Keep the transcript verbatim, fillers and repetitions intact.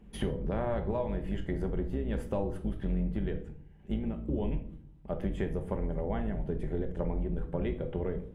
Все, да, главной фишкой изобретения стал искусственный интеллект. Именно он отвечает за формирование вот этих электромагнитных полей, которые